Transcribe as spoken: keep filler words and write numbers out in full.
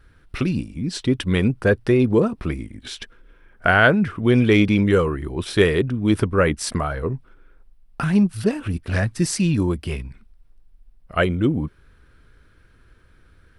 Pleased, it meant that they were pleased. And when Lady Muriel said, with a bright smile, "I'm very glad to see you again," I knew